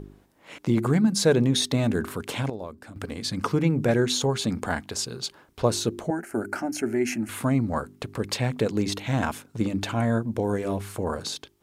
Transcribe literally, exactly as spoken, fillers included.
The agreement set a new standard for catalog companies, including better sourcing practices, plus support for a conservation framework to protect at least half the entire boreal forest.